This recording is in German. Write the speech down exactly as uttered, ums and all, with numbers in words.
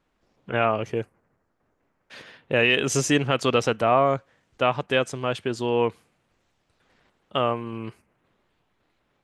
Ja, okay. Ja, es ist jedenfalls so, dass er da, da hat der zum Beispiel so, ähm,